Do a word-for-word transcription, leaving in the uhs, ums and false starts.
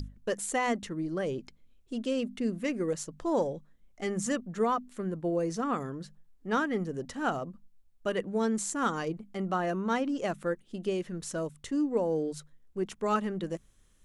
but sad to relate, he gave too vigorous a pull, and Zip dropped from the boy's arms, not into the tub, but at one side, and by a mighty effort he gave himself two rolls, which brought him to the